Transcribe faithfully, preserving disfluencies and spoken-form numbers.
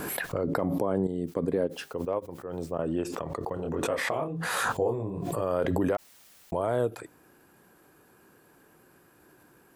компаний, подрядчиков, да, например, не знаю, есть там какой-нибудь Ашан, он регулярно снимает